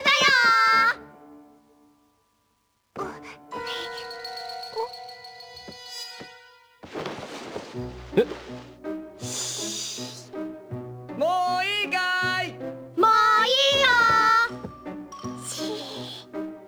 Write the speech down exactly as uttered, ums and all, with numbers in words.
だよ。もういいかい？もういいよ。